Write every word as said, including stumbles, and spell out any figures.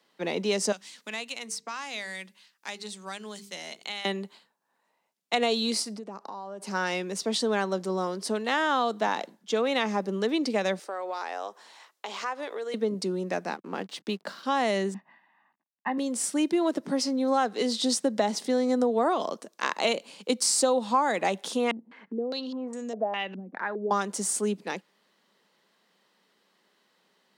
an idea. So when I get inspired, I just run with it. And and I used to do that all the time, especially when I lived alone. So now that Joey and I have been living together for a while, I haven't really been doing that that much because, I mean, sleeping with the person you love is just the best feeling in the world. I, it's so hard. I can't, knowing he's in the bed, like I want to sleep next.